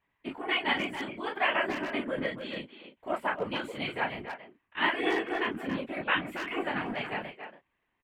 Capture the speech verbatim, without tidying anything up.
बेखौ नायनानै जोबोद रागा जोंनाय मोनोदि खरसाखौ नेवसिनाय जादों आरो गोनांथिनिफ्राय बांसिन खाजोना होनाय जादों।